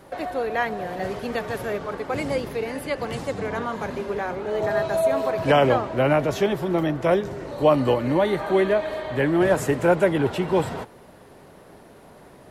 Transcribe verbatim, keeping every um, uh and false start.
Es todo el año en las distintas plazas de deporte. ¿Cuál es la diferencia con este programa en particular? ¿Lo de la natación, por ejemplo? Claro, la natación es fundamental cuando no hay escuela. De alguna manera se trata que los chicos